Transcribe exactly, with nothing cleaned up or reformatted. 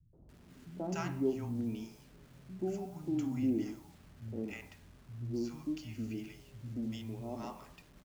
Tanyogni, Futuileu, and Zulkifli bin Muhammad.